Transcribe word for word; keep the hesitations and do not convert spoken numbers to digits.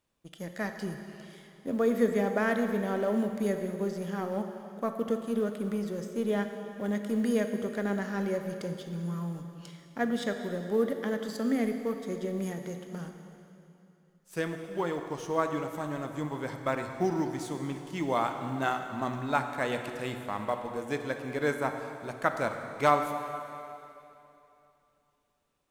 ya Kati. Vyombo hivyo vya habari vinawalaumu pia viongozi hao kwa kutokiri wakimbizi wa Syria wanakimbia kutokana na hali ya vita nchini mwao. Abdul Shakur Abud anatusomea ripoti ya Jamia Detma. Sehemu kubwa ya ukosoaji unafanywa na vyombo vya habari huru visivyomilikiwa na mamlaka ya kitaifa, ambapo gazeti la Kiingereza la Qatar Gulf